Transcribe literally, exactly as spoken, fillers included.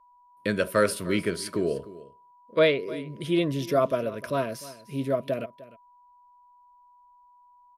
in the first week of school. Wait, he didn't just drop out of the class. He dropped out of...